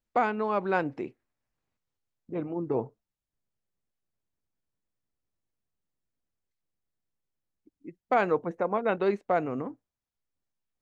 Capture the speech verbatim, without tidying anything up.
hispanohablante del mundo. Hispano, pues estamos hablando de hispano, ¿no?